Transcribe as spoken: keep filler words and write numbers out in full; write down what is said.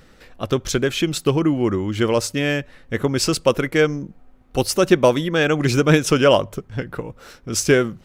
A to především z toho důvodu, že vlastně jako my se s Patrikem v podstatě bavíme jenom, když jdeme něco dělat. Jako, vlastně